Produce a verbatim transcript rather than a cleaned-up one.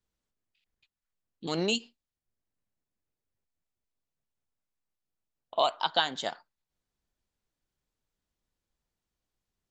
मुन्नी और आकांक्षा।